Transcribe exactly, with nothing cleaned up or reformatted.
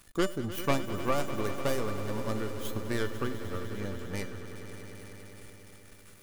Griffin's strength was rapidly failing him under the severe treatment of the engineer.